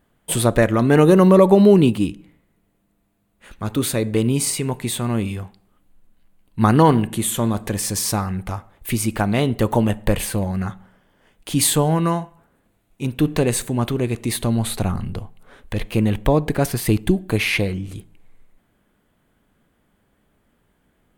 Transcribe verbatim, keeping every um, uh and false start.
posso saperlo a meno che non me lo comunichi. Ma tu sai benissimo chi sono io, ma non chi sono a trecentosessanta, fisicamente o come persona, chi sono in tutte le sfumature che ti sto mostrando, perché nel podcast sei tu che scegli.